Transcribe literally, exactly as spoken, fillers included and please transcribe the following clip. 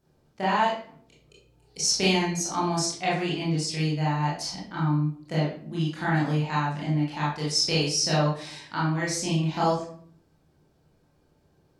That spans almost every industry that um, that we currently have in the captive space. So um, we're seeing health